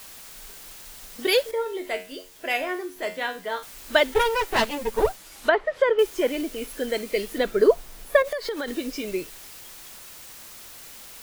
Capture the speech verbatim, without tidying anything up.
Break డౌన్లు తగ్గి ప్రయాణం సజావుగా భద్రంగా సాగేందుకు బస్సు సర్వీస్ చర్యలు తీసుకుందని తెలిసినప్పుడు సంతోషం అనిపించింది.